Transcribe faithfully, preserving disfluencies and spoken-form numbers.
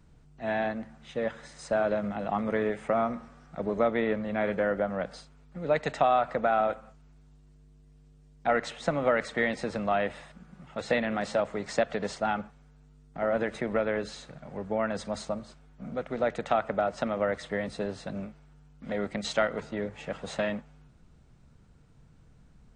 and Sheikh Salim Al-Amri from Abu Dhabi in the United Arab Emirates. We'd like to talk about our, some of our experiences in life. Hussein and myself, we accepted Islam. Our other two brothers were born as Muslims. But we'd like to talk about some of our experiences, and maybe we can start with you, Sheikh Hussein.